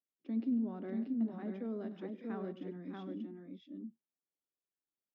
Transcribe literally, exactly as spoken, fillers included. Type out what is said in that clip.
drinking water, drinking and water, hydroelectric, and hydroelectric power generation. Power generation.